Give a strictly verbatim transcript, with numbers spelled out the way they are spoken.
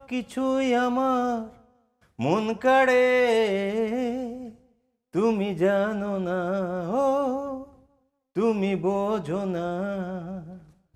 কিছুই আমার মন কাড়ে তুমি জানো না, ও তুমি বোঝো না।